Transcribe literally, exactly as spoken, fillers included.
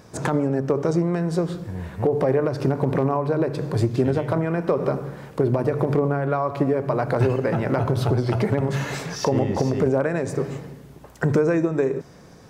Camionetotas inmensos, uh-huh. como para ir a la esquina a comprar una bolsa de leche. Pues si tiene esa camionetota, pues vaya a comprar una helado aquí ya de Palacas de Ordeña, la pues, si queremos como, sí, como sí. pensar en esto. Entonces ahí es donde